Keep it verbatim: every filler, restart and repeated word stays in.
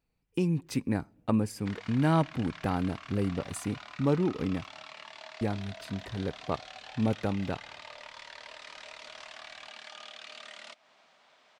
ꯏꯪ-ꯆꯤꯛꯅ ꯑꯃꯁꯨꯡ ꯅꯥ-ꯄꯨ ꯇꯥꯅ ꯂꯩꯕ ꯑꯁꯤ ꯃꯔꯨꯑꯣꯏꯅ ꯌꯥꯝꯅ ꯆꯤꯟꯈꯠꯂꯛꯄ ꯃꯇꯝꯗ